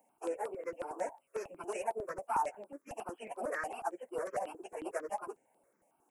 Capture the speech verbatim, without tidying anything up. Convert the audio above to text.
le ordine del giorno e si voleva appunto adottare in tutti i consigli comunali a decisione chiaramente di quelli che hanno già